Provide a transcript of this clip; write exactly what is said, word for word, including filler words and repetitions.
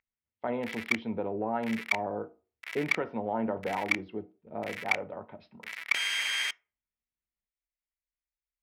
financial institution that aligned our interests and aligned our values with uh, that of our customers.